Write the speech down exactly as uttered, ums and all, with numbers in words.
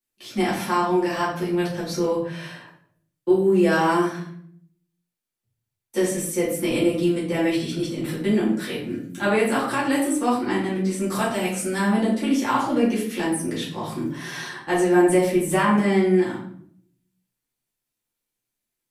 Ich 'ne Erfahrung gehabt, wo ich mir gedacht habe so: „Oh ja, das ist jetzt 'ne Energie, mit der möchte ich nicht in Verbindung treten.“ Aber jetzt auch grad letztes Wochenende mit diesen Kräuterhexen, da haben wir natürlich auch über Giftpflanzen gesprochen. Also, wir waren sehr viel sammeln